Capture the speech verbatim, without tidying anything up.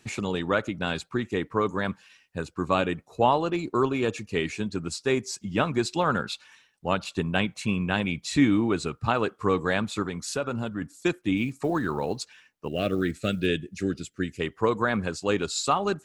nationally recognized pre-K program has provided quality early education to the state's youngest learners. Launched in nineteen ninety-two as a pilot program serving seven hundred fifty four-year-olds, the lottery-funded Georgia's pre-K program has laid a solid